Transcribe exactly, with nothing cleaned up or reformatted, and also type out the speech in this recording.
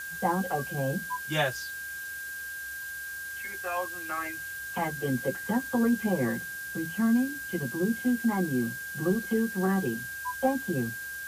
Sound okay? Yes. two thousand nine. Has been successfully paired. Returning to the Bluetooth menu. Bluetooth ready. Thank you.